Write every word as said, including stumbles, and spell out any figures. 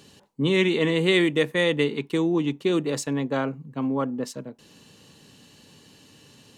ñiiri ene heewi defeede e kewuuji keewɗi e Sénégal ngam waɗde sadaka.